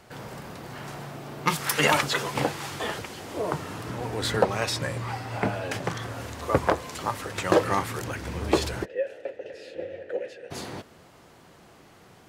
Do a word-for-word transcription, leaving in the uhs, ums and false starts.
Yeah, let's go. What was her last name? Uh, Crawford. Crawford, Joan Crawford, like the movie star. Yeah, it's a coincidence.